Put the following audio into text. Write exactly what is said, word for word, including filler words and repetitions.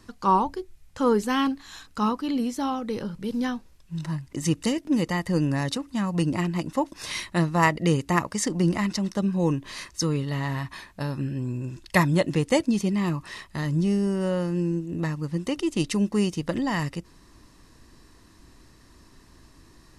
có cái thời gian, có cái lý do để ở bên nhau. Vâng, dịp Tết người ta thường chúc nhau bình an hạnh phúc, và để tạo cái sự bình an trong tâm hồn, rồi là uh, cảm nhận về Tết như thế nào, uh, như bà vừa phân tích ý, thì chung quy thì vẫn là cái